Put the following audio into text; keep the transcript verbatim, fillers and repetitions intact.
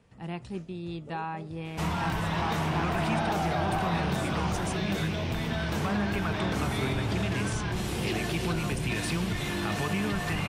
Rekli bi da je... Los registros de agosto de dos mil once señalan: Bala que mató a Florinda Jiménez. El equipo de investigación ha podido detener